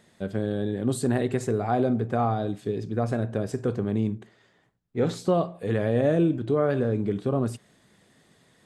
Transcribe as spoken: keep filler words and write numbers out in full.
في نص نهائي كاس العالم بتاع الف... بتاع سنه ستة وثمانين. يا اسطى العيال بتوع انجلترا